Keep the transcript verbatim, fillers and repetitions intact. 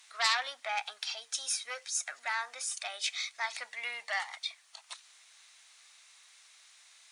Growly Bear, and Katy swoops around the stage like a bluebird.